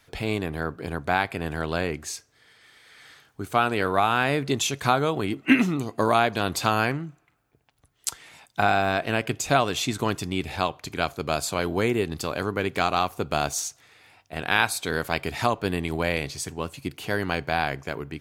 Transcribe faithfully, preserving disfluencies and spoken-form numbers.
pain in her in her back and in her legs. We finally arrived in Chicago. We arrived on time. Uh, and I could tell that she's going to need help to get off the bus. So I waited until everybody got off the bus and asked her if I could help in any way. And she said, well, if you could carry my bag, that would be